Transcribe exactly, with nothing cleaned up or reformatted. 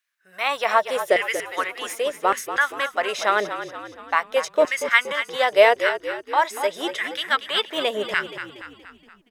मैं यहाँ की सर्विस क्वालिटी से वास्तव में परेशान हूँ। पैकेज को मिसहैंडल किया गया था और सही ट्रैकिंग अपडेट भी नहीं था।